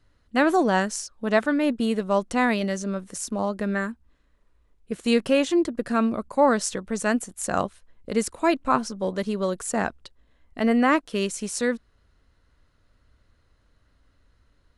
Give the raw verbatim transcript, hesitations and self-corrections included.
Nevertheless, whatever may be the Voltairianism of the small gamin, if the occasion to become a chorister presents itself, it is quite possible that he will accept, and in that case he serves